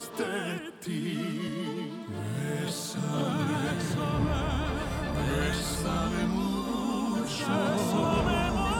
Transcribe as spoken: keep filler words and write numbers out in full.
Bésame, bésame mucho.